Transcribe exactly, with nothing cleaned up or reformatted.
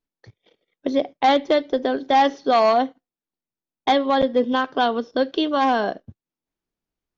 When she entered the dance floor, everyone in the nightclub was looking for her.